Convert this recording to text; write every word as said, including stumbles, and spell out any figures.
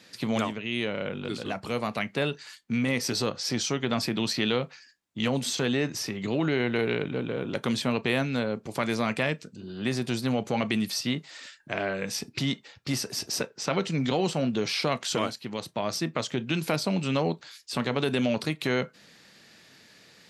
Est-ce qu'ils vont non. livrer euh, le, la preuve en tant que telle? Mais c'est ça, c'est sûr que dans ces dossiers-là, ils ont du solide, c'est gros le, le, le, le, la Commission européenne pour faire des enquêtes. Les États-Unis vont pouvoir en bénéficier. Euh, puis puis ça, ça, ça va être une grosse onde de choc sur ouais. ce qui va se passer parce que d'une façon ou d'une autre, ils sont capables de démontrer que